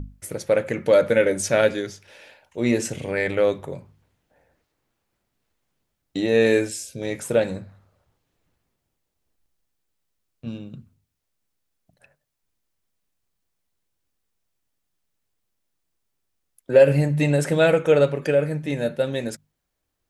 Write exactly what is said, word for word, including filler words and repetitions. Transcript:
extras para que él pueda tener ensayos. Uy, es re loco. Y es muy extraño. Mm. La Argentina, es que me recuerda porque la Argentina también es.